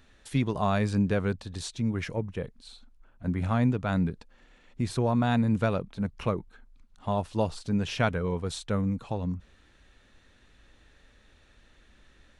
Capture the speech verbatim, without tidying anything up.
Feeble eyes endeavored to distinguish objects, and behind the bandit he saw a man enveloped in a cloak, half lost in the shadow of a stone column.